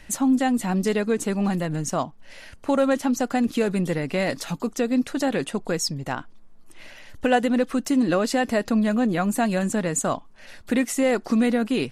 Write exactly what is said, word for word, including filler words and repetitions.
성장 잠재력을 제공한다면서 포럼에 참석한 기업인들에게 적극적인 투자를 촉구했습니다. 블라디미르 푸틴 러시아 대통령은 영상 연설에서 브릭스의 구매력이